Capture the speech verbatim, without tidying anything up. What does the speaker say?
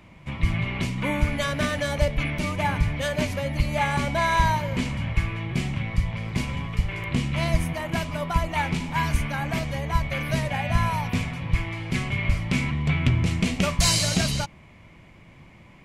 Una mano de pintura no nos vendría mal. Este rock lo bailan hasta los de la tercera edad.